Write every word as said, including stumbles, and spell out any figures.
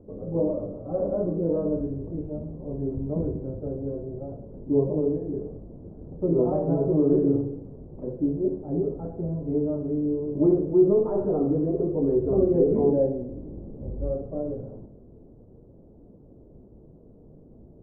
Well, I, I had to get out of the decision or the knowledge that I had. You was on the radio. So you are acting on the radio. Excuse me? Are you acting based on radio? We, we're not acting on giving information. So you agree that you are